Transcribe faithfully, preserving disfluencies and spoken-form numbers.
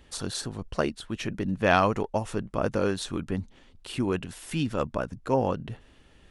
So silver plates which had been vowed or offered by those who had been cured of fever by the god.